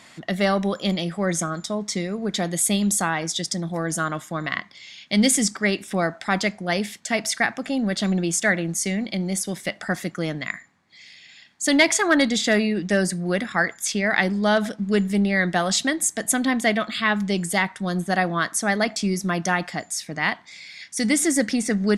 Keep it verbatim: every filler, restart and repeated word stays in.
available in a horizontal too, which are the same size, just in a horizontal format. And this is great for Project Life type scrapbooking, which I'm going to be starting soon, and this will fit perfectly in there. So next I wanted to show you those wood hearts here. I love wood veneer embellishments, but sometimes I don't have the exact ones that I want, so I like to use my die cuts for that. So this is a piece of wood